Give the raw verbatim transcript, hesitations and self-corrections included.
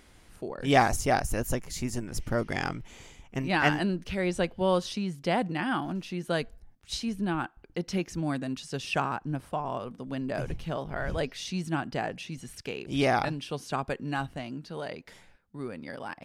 force. Yes, yes. It's like she's in this program. And yeah, and, and Carrie's like, well, she's dead now. And she's like, she's not. It takes more than just a shot and a fall out of the window to kill her. Like, she's not dead. She's escaped. Yeah. And she'll stop at nothing to, like, ruin your life.